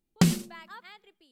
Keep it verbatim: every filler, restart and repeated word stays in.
Push back up and repeat.